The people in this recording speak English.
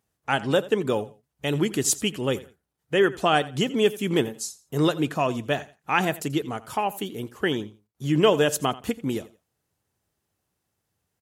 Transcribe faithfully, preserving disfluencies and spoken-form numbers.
I'd let them go, and we could speak later. They replied, give me a few minutes and let me call you back. I have to get my coffee and cream. You know that's my pick-me-up.